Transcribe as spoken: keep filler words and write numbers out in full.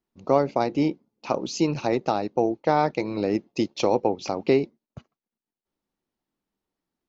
唔該快啲，頭先喺大埔嘉敬里跌左部手機